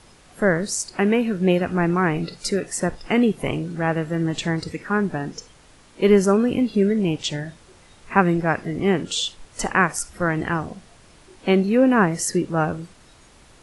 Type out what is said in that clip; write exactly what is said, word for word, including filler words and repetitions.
First, I may have made up my mind to accept anything rather than return to the convent. It is only in human nature, having got an inch, to ask for an ell. And you and I, sweet love,